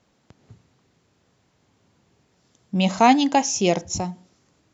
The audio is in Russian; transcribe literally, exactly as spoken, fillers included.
механика сердца